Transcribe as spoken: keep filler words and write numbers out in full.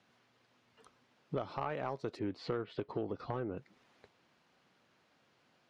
The high altitude serves to cool the climate.